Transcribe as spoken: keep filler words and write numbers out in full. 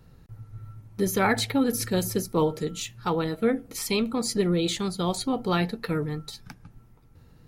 This article discusses voltage; however, the same considerations also apply to current.